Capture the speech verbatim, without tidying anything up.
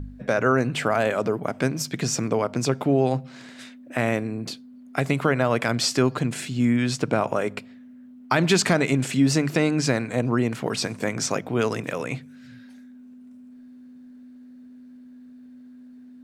better and try other weapons because some of the weapons are cool. And I think right now, like, I'm still confused about, like, I'm just kind of infusing things and, and reinforcing things like willy-nilly.